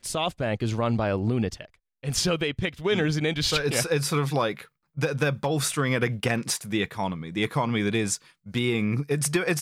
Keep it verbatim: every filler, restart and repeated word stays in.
SoftBank is run by a lunatic. And so they picked winners in industry. So it's, it's sort of like they're bolstering it against the economy. The economy that is being, it's do, it's